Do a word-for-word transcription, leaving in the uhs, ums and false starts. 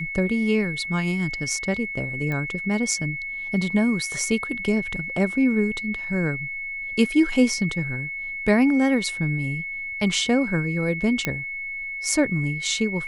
In thirty years my aunt has studied there the art of medicine, and knows the secret gift of every root and herb. If you hasten to her, bearing letters from me, and show her your adventure, certainly she will